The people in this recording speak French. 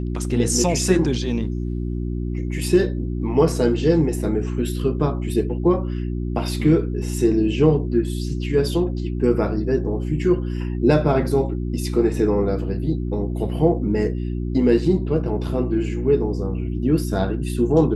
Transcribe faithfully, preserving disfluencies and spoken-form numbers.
Parce qu'elle mais, est censée sais, te gêner. Tu, tu sais, moi, ça me gêne, mais ça me frustre pas. Tu sais pourquoi? Parce que c'est le genre de situations qui peuvent arriver dans le futur. Là, par exemple, ils se connaissaient dans la vraie vie, on comprend, mais imagine, toi, tu es en train de jouer dans un jeu vidéo, ça arrive souvent de